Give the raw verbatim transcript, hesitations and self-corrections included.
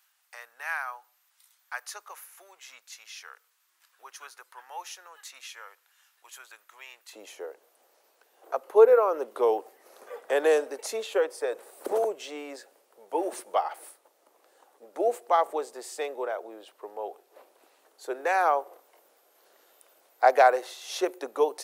And now I took a Fuji t-shirt, which was the promotional t-shirt, which was the green t-shirt. I put it on the goat, and then the t-shirt said Fuji's Boof Boff. Boof Boff was the single that we was promoting. So now I gotta ship the goat to